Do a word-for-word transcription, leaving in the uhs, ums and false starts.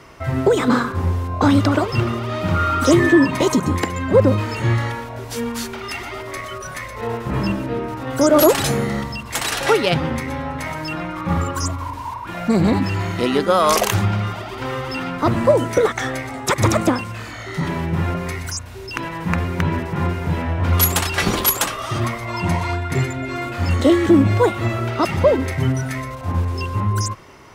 오야마 아이돌어 갱분 에지지 오도 뽀로로 오예 응 here you go 아포 플라카 차차차차 갱분 포에 아포